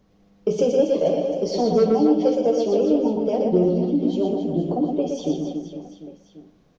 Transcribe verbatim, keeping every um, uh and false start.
Et ces effets sont des manifestations élémentaires de l'illusion de complétion.